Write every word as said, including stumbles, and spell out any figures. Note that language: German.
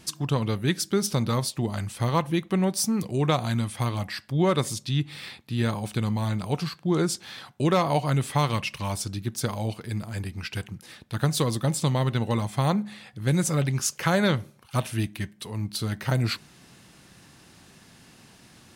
Scooter unterwegs bist, dann darfst du einen Fahrradweg benutzen oder eine Fahrradspur, das ist die, die ja auf der normalen Autospur ist, oder auch eine Fahrradstraße, die gibt's ja auch in einigen Städten. Da kannst du also ganz normal mit dem Roller fahren. Wenn es allerdings keine Radweg gibt und äh, keine Spur,